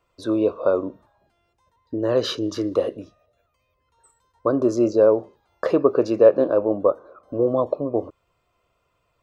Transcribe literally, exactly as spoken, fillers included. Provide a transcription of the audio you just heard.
zo ya faru na rashin jin daɗi wanda zai jawo kai baka ji daɗin abin ba, mu ma kuma ba mu